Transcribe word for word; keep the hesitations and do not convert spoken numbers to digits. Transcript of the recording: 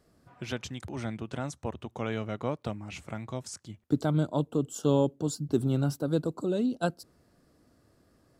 Rzecznik Urzędu Transportu Kolejowego Tomasz Frankowski. Pytamy o to, co pozytywnie nastawia do kolei, a